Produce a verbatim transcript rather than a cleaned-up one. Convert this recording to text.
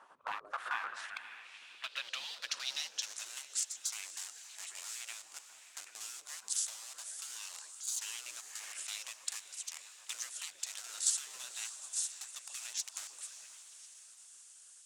like a Pharisee. But the door between it and the next chamber was wide open, and Margaret saw the firelight shining upon the faded tapestry. It reflected in the somber depths of the polished oak.